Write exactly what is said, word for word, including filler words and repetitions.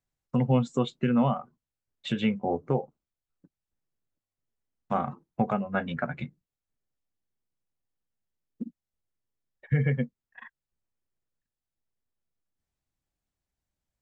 その本質を知ってるのは、主人公と、まあ、他の何人かだけ。